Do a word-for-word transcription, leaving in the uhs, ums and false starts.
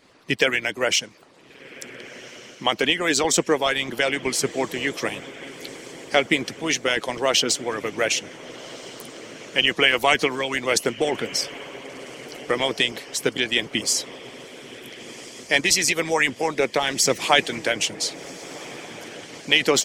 deterring aggression. Montenegro is also providing valuable support to Ukraine, helping to push back on Russia's war of aggression. And you play a vital role in Western Balkans, promoting stability and peace. And this is even more important at times of heightened tensions. NATO's